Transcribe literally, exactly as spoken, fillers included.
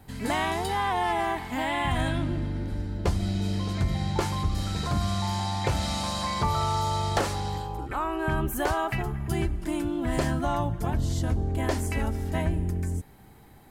Long arms of a weeping willow brush against your face.